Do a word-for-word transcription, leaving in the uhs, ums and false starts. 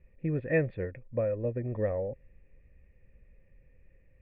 He was answered by a loving growl.